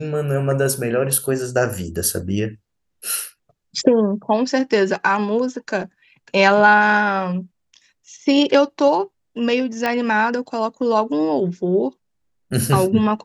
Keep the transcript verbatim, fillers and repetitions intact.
mano, é uma das melhores coisas da vida, sabia? Sim, com certeza. A música, ela. Se eu tô meio desanimada, eu coloco logo um louvor, alguma